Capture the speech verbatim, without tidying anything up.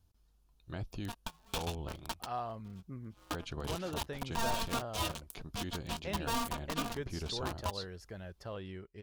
Matthew Bowling um, graduated one of the things that uh, computer engineering any, and any good computer storyteller science. Is going to tell you